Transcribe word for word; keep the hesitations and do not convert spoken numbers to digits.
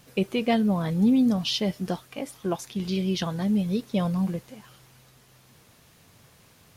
est également un éminent chef d'orchestre lorsqu'il dirige en Amérique et en Angleterre.